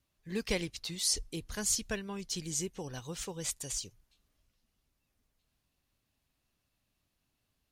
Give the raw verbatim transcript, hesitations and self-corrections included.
L'eucalyptus est principalement utilisé pour la reforestation.